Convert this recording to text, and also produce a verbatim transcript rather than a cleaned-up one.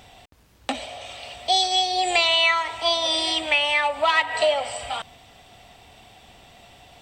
Email, email, what do?